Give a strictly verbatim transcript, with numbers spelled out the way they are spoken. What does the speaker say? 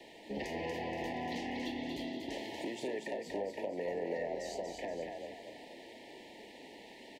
Usually the customer will come in and they have some kind of